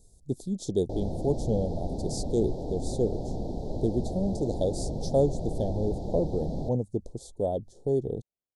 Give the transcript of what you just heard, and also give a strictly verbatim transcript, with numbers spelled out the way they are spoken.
The fugitive, being fortunate enough to escape their search, they returned to the house and charged the family of harboring one of the proscribed traitors.